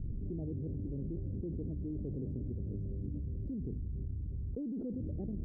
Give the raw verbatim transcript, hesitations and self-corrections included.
সীমাবদ্ধ জীবনকে চোদ্দ ভাগ করে ফেলেছেন কিন্তু এই বিষয়টোত এটা